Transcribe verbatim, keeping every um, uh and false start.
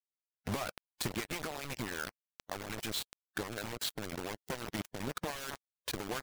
But to get you going here, I want to just go ahead and explain the workflow would be from the card to the work